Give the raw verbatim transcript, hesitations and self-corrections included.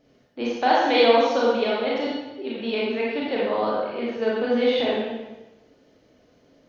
This pass may also be omitted if the executable is a position